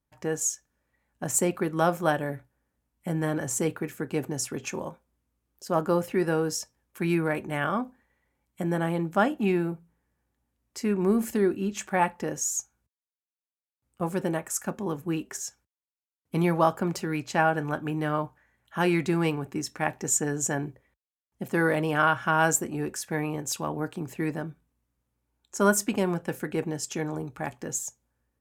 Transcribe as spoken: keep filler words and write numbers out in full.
practice, a sacred love letter, and then a sacred forgiveness ritual. So I'll go through those for you right now, and then I invite you to move through each practice over the next couple of weeks. And you're welcome to reach out and let me know how you're doing with these practices and if there were any ahas that you experienced while working through them. So let's begin with the forgiveness journaling practice.